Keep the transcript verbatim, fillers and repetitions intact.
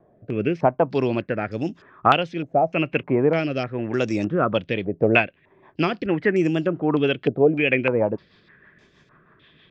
சட்டப்பூர்வமற்றதாகவும் அரசியல் சாசனத்திற்கு எதிரானதாகவும் உள்ளது என்று அவர் தெரிவித்துள்ளார். நாட்டின் உச்சநீதிமன்றம் கூடுவதற்கு தோல்வியடைந்ததை அடுத்து